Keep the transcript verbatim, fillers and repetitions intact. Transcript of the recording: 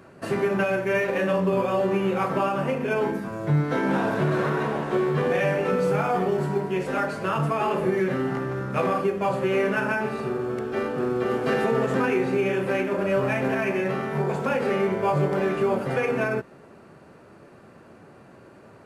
Je kunt duiken en dan door al die achtbanen heen krult. En s'avonds moet je straks na twaalf uur, dan mag je pas weer naar huis. En volgens mij is Heerenveen nog een heel eind rijden. Volgens mij zijn jullie pas op een uurtje of twee thuis.